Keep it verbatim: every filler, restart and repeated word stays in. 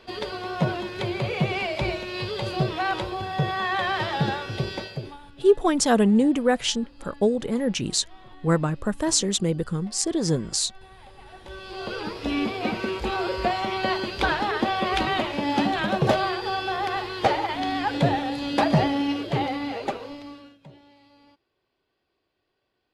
He points out a new direction for old energies, whereby professors may become citizens.